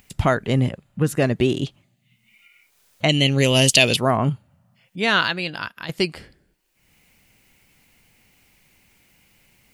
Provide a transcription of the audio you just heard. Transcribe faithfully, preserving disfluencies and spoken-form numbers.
part in it was going to be. And then realized I was wrong. Yeah, I mean, I think